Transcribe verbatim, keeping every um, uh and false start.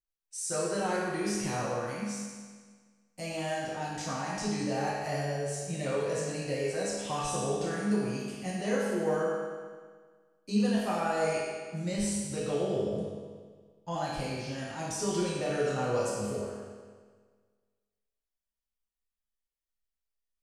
so that I reduce calories. And I'm trying to do that as, you know, as many days as possible during the week. And therefore, even if I miss the goal on occasion, I'm still doing better than I was before.